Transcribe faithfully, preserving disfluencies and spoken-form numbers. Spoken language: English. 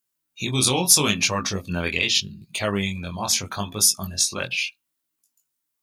He was also in charge of navigation, carrying the master compass on his sledge.